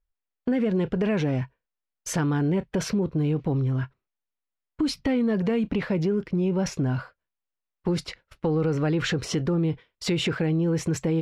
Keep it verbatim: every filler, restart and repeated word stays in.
наверное, подражая. Сама Нетта смутно ее помнила. Пусть та иногда и приходила к ней во снах. Пусть в полуразвалившемся доме все еще хранилась настоящая